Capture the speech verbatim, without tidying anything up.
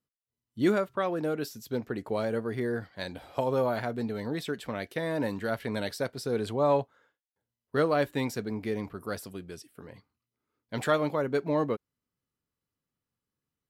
You have probably noticed it's been pretty quiet over here, and although I have been doing research when I can and drafting the next episode as well, real life things have been getting progressively busy for me. I'm traveling quite a bit more, but